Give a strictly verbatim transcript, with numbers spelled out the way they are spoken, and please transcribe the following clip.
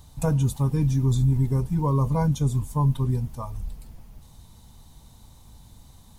Vantaggio strategico significativo alla Francia sul fronte orientale.